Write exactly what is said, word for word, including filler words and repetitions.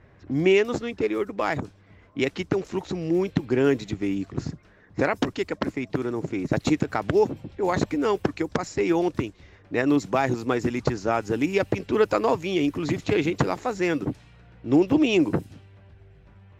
menos no interior do bairro. E aqui tem um fluxo muito grande de veículos. Será por que que a prefeitura não fez? A tinta acabou? Eu acho que não, porque eu passei ontem, né, nos bairros mais elitizados ali e a pintura tá novinha, inclusive tinha gente lá fazendo, num domingo.